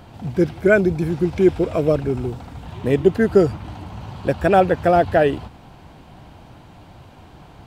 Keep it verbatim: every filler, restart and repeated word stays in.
de grandes difficultés pour avoir de l'eau. Mais depuis que le canal de Kalakaï